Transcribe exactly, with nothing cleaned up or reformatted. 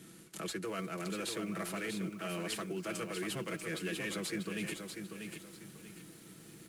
El Cinto, a banda de ser un referent a les facultats de periodisme, perquè es llegeix el Cinto Níquel